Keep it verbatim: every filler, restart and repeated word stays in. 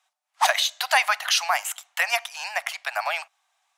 Cześć, tutaj Wojtek Szumański. Ten jak i inne klipy na moim